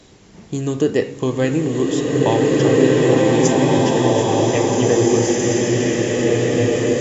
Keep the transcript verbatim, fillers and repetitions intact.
He noted that providing the routes of transit for tourists remain a challenge for many developers